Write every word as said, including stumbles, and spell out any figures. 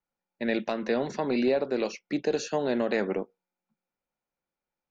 en el panteón familiar de los Peterson en Örebro.